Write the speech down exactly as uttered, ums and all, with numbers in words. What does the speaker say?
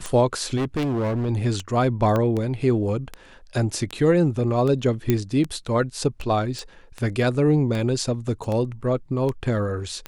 Fox sleeping warm in his dry burrow when he would, and secure in the knowledge of his deep-stored supplies, the gathering menace of the cold brought no terrors.